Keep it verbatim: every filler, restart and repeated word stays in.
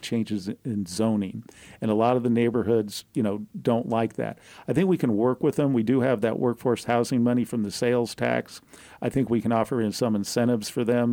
changes in zoning. And a lot of the neighborhoods, you know, don't like that. I think we can work with them. We do have that workforce housing money from the sales tax. I think we can offer in some incentives for them